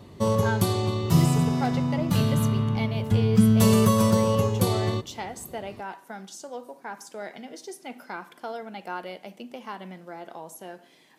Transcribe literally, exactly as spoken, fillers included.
Um, this is the project that I made this week, and it is a three-drawer chest that I got from just a local craft store, and it was just in a craft color when I got it. I think they had them in red also.